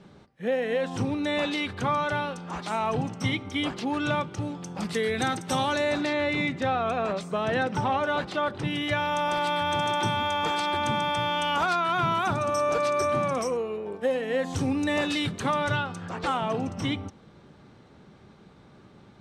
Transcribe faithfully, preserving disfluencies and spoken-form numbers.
हे सुनेली खर आउ टिकी फूल को डेणा तले नहीं जा बाया घर चटिया हे सुनेली खर आउ टिकी